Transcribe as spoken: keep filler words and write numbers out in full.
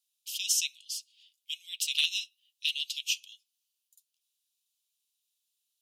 First singles: When We're Together and Untouchable.